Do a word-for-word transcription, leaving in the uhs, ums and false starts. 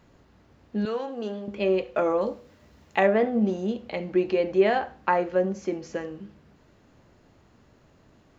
Lu Ming Teh Earl, Aaron Lee and Brigadier Ivan Simson.